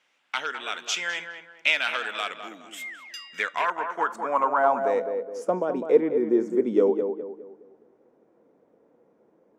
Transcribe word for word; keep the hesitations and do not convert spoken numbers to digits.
I heard a lot of cheering, and I heard a lot of boos. There are reports going around that somebody edited this video